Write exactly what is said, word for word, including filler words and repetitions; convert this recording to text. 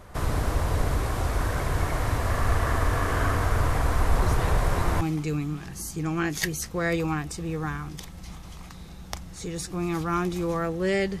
When doing this, you don't want it to be square, you want it to be round. So you're just going around your lid